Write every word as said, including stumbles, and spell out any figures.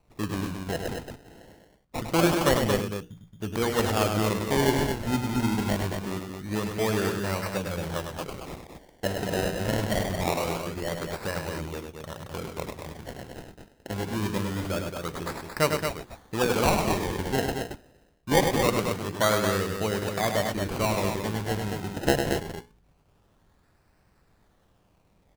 is involved. I'm pretty certain that the bill would have your employer, your employer now spending their health benefits. Uh, the average family with and what we were going to use that purpose coverage. The way that it also is, you also have to require your employer to add that to your salary.